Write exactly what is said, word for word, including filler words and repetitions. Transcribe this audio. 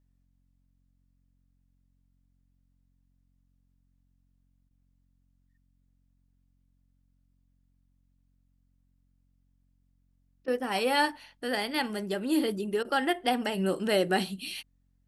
Tôi thấy á, tôi thấy là mình giống như là những đứa con nít đang bàn luận về bài